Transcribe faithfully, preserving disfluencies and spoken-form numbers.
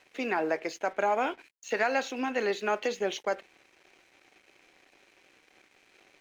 final d'aquesta prova serà la suma de les notes dels quatre